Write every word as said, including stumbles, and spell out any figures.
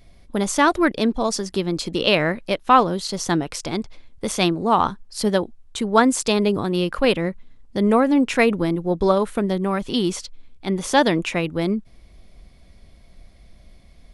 When a southward impulse is given to the air, it follows, to some extent, the same law, so that to one standing on the equator, the northern trade wind will blow from the northeast, and the southern trade wind